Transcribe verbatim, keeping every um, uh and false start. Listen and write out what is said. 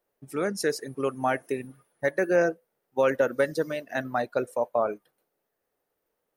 Influences include Martin Heidegger, Walter Benjamin and Michel Foucault.